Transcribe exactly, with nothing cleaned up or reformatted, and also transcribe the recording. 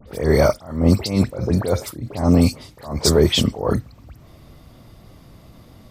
area are maintained by the Guthrie County Conservation Board.